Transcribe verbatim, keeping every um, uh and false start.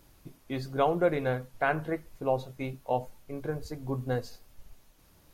is grounded in a tantric philosophy of intrinsic goodness.